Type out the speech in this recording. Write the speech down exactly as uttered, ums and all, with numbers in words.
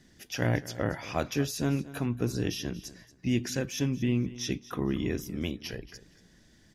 Tracks are Hutcherson compositions, the exception being Chick Corea's "Matrix".